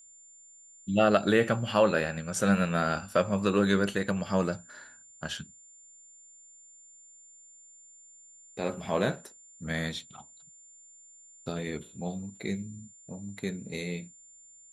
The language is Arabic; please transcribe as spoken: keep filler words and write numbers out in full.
لا لا، ليا كام محاولة يعني، مثلا انا فاهم هفضل اقول اجابات ليا كام محاولة عشان. ثلاث محاولات. ماشي. طيب ممكن ممكن ايه؟